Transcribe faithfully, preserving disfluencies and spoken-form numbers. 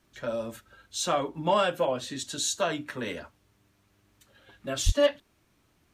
curve. So my advice is to stay clear. Now step